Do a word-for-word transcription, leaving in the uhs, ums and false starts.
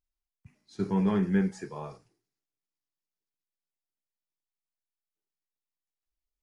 Cependant il m'aime, c'est brave.